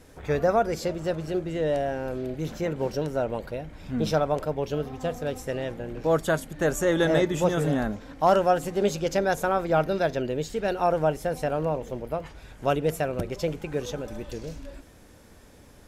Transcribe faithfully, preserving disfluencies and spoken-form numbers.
Köyde var da işte bize bizim bir, bir iki yıl borcumuz var bankaya. Hmm. İnşallah banka borcumuz biterse belki seneye evlenir. Borç harç biterse evlenmeyi evet, düşünüyorsun yani. Ağrı valisi demiş ki geçen ben sana yardım vereceğim demişti. Ben Ağrı valisinden selamlar olsun buradan. Vali Bey selamlar. Geçen gittik görüşemedik bir türlü.